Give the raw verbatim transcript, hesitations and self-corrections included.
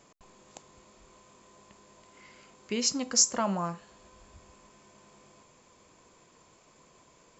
песня кострома